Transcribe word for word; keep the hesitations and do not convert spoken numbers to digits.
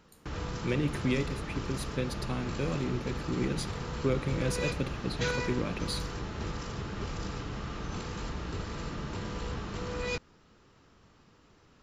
Many creative people spend time early in their careers working as advertising copywriters.